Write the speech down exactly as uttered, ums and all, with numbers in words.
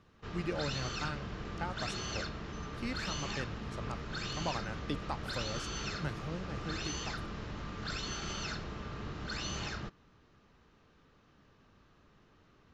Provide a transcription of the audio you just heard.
วิดีโอแนวตั้งเก้าต่อสิบหกที่ทำมาเป็นสำหรับต้องบอกกันนะ TikTok First เหมือนเฮ้ยเหมือนเฮ้ย TikTok